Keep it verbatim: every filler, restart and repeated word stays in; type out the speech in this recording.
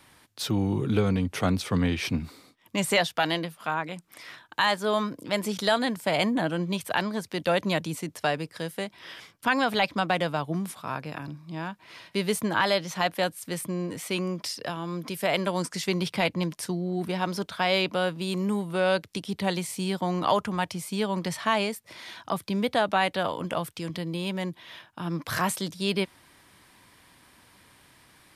zu Learning Transformation? Eine sehr spannende Frage. Also, wenn sich Lernen verändert und nichts anderes bedeuten ja diese zwei Begriffe, fangen wir vielleicht mal bei der Warum-Frage an. Ja? Wir wissen alle, das Halbwertswissen sinkt, ähm, die Veränderungsgeschwindigkeit nimmt zu. Wir haben so Treiber wie New Work, Digitalisierung, Automatisierung. Das heißt, auf die Mitarbeiter und auf die Unternehmen ähm, prasselt jede